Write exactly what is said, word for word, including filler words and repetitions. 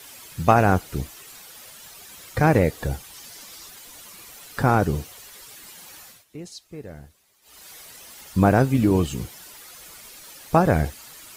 barato, careca, caro, esperar, maravilhoso, parar.